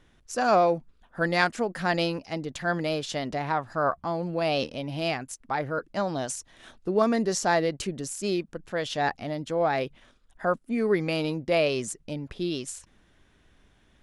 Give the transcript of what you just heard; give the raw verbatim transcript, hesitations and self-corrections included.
So, her natural cunning and determination to have her own way enhanced by her illness, the woman decided to deceive Patricia and enjoy her few remaining days in peace.